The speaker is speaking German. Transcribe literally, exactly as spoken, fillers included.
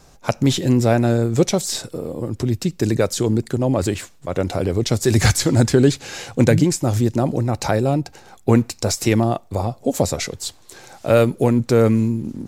hat mich in seine Wirtschafts- und Politikdelegation mitgenommen. Also ich war dann Teil der Wirtschaftsdelegation natürlich. Und da ging es nach Vietnam und nach Thailand. Und das Thema war Hochwasserschutz. Ähm, und ähm,